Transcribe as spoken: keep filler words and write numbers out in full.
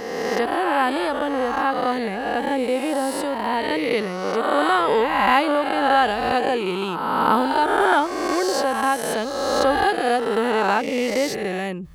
जखन रानी अपन व्यथा कहलनि तखन देवी रहस्योद्घाटन केलनि जे कोना ओ भाइ लोकनि द्वारा ठकल गेलीह आ हुनका पुनः पूर्ण श्रद्धाक संग चौथक व्रत दोहरेबाक निर्देश देलनि।